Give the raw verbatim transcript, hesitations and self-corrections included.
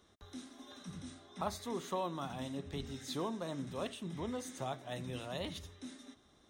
Hast du schon mal eine Petition beim Deutschen Bundestag eingereicht?